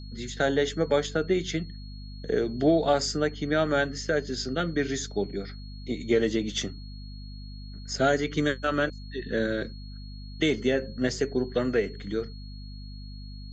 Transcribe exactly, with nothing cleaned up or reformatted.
dijitalleşme başladığı için e, bu aslında kimya mühendisliği açısından bir risk oluyor gelecek için. Sadece kimya mühendisliği e, değil, diğer meslek gruplarını da etkiliyor.